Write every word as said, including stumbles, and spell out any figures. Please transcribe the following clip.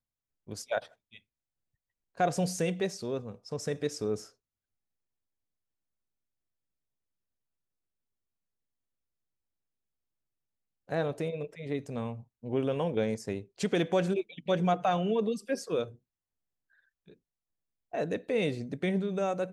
Você acha que... Cara, são cem pessoas, mano. São cem pessoas. É, não tem, não tem jeito, não. O gorila não ganha isso aí. Tipo, ele pode, ele pode matar uma ou duas pessoas. É, depende. Depende do, da, da,